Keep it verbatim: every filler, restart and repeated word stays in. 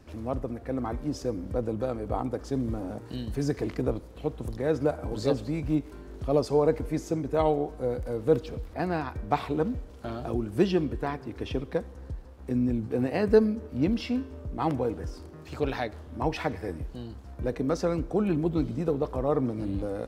النهارده بنتكلم على الاي سيم، بدل بقى ما يبقى عندك سيم فيزيكال كده بتحطه في الجهاز، لا هو الجهاز بيجي خلاص هو راكب فيه السيم بتاعه فيرتشوال. انا بحلم آه. او الفيجن بتاعتي كشركه ان البني ادم يمشي معاه موبايل بس في كل حاجه، معهوش حاجه ثانيه. لكن مثلا كل المدن الجديده، وده قرار من